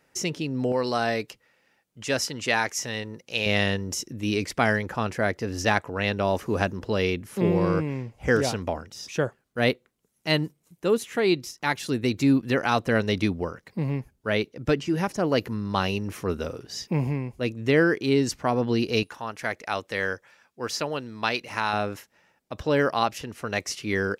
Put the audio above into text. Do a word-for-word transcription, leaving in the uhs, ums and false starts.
Thinking more like Justin Jackson and the expiring contract of Zach Randolph, who hadn't played for mm, Harrison yeah. Barnes. Sure. Right? And those trades, actually, they do, they're out there and they do work. Mm-hmm. Right? But you have to, like, mine for those. Mm-hmm. Like, there is probably a contract out there where someone might have a player option for next year